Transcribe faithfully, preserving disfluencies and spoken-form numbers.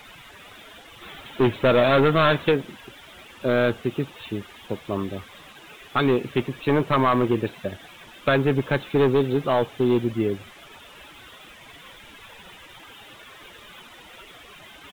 Bilgisayarda da herkes e, sekiz kişiyiz toplamda. Hani sekiz kişinin tamamı gelirse. Bence birkaç kere veririz, altı yedi diyelim.